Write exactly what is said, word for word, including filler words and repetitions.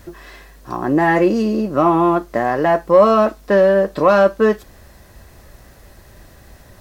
En arrivant à la porte, trois petits